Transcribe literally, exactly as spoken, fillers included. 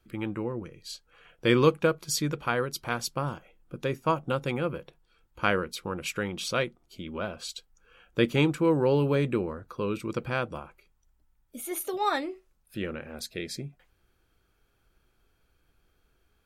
in doorways. They looked up to see the pirates pass by, but they thought nothing of it. Pirates weren't a strange sight, Key West. They came to a roll-away door, closed with a padlock. "Is this the one?" Fiona asked Casey.